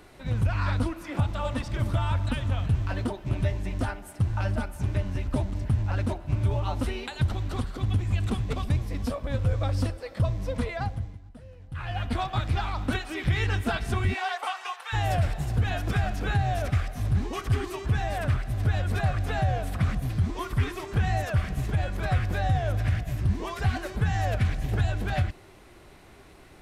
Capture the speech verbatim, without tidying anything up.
Gesagt, gut, sie hat auch nicht gefragt, Alter. Alle gucken, wenn sie tanzt, alle tanzen, wenn sie guckt. Alle gucken nur auf sie. Alter, guck, guck, guck mal, wie sie jetzt guckt. Ich wink sie zu mir rüber, shit, sie kommt zu mir. Alter, komm mal klar, wenn sie redet, sagst du ihr einfach nur Bäm, Bäm, Bäm, Bäm. Und du so Bäm, Bäm, Bäm, Bäm. Und wir so Bäm, Bäm, Bäm, Bäm. Und alle Bäm, Bäm, Bäm.